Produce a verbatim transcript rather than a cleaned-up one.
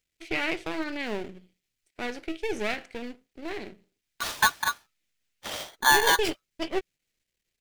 confiar e falar, meu, faz o que quiser, porque eu não. Não é.